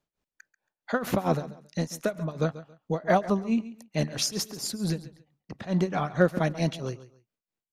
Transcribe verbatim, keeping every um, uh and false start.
Her father and stepmother were elderly and her sister Susan depended on her financially.